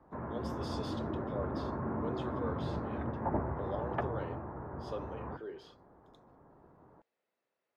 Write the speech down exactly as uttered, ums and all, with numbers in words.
Once the system departs, winds reverse and, along with the rain, suddenly increase.